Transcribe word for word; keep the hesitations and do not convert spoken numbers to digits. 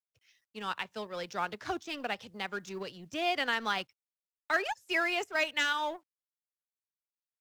you know, I feel really drawn to coaching, but I could never do what you did. And I'm like, are you serious right now?